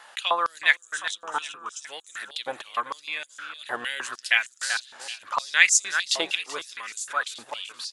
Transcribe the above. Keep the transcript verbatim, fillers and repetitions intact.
call her a necklace, a present which Vulcan had given to Harmonia on her marriage with Cadmus, and Polynices had taken it with him on his flight from Thebes.